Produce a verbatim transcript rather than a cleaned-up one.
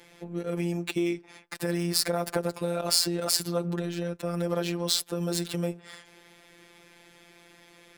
výjimky, který zkrátka takhle asi, asi to tak bude, že ta nevraživost mezi těmi